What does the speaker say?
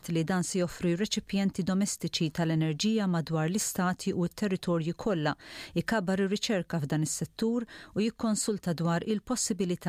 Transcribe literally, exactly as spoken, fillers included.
li dan se joffru reċipjenti domestiċi tal-enerġija madwar l-istati u t-territorju kollha, ikabbar ir-riċerka f'dan is-settur u jikkonsulta dwar il-possibilità